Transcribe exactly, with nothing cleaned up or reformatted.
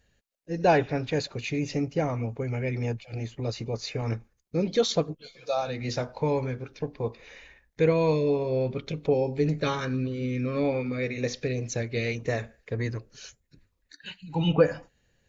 E dai Francesco, ci risentiamo, poi magari mi aggiorni sulla situazione. Non ti ho saputo aiutare chissà come, purtroppo, però purtroppo ho venti anni, non ho magari l'esperienza che hai te, capito? Comunque.